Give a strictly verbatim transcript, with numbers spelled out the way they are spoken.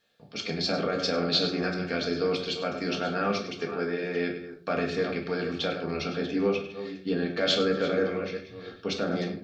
pues que en esa racha o en esas dinámicas de dos, tres partidos ganados, pues te puede parecer que puedes luchar por unos objetivos y en el caso de perderlos, pues también